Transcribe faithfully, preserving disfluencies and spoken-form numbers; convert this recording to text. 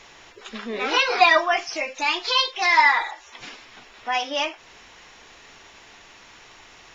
Mm-hmm. And there were certain cakes. Right here.